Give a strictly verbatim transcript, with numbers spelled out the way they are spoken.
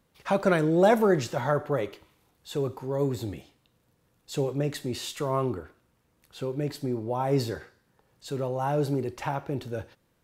How can I leverage the heartbreak so it grows me, so it makes me stronger, so it makes me wiser, so it allows me to tap into the